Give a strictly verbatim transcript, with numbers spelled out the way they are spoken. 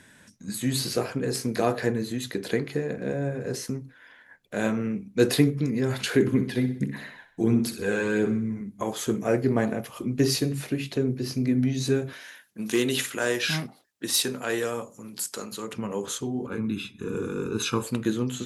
süße Sachen essen, gar keine Süßgetränke äh, essen, ähm, äh, trinken, ja, Entschuldigung, trinken. Und ähm, auch so im Allgemeinen einfach ein bisschen Früchte, ein bisschen Gemüse, ein wenig Fleisch, Ja. bisschen Eier und dann sollte man auch so eigentlich äh, es schaffen, gesund zu